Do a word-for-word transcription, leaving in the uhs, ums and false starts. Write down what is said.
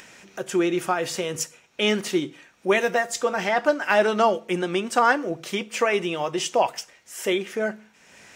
to eighty-five cents entry. Whether that's gonna happen, I don't know. In the meantime, we'll keep trading all the stocks. Safer